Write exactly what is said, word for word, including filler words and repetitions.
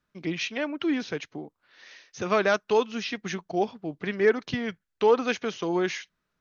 Em Genshin é muito isso, é tipo, você vai olhar todos os tipos de corpo, primeiro que todas as pessoas